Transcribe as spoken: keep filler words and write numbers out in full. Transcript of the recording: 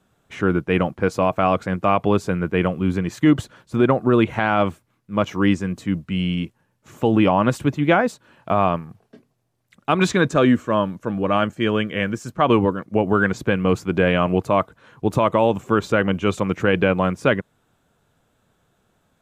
sure that they don't piss off Alex Anthopoulos and that they don't lose any scoops. So they don't really have much reason to be fully honest with you guys. Um, I'm just going to tell you from from what I'm feeling, and this is probably what we're, what we're going to spend most of the day on. We'll talk we'll talk all of the first segment just on the trade deadline. Second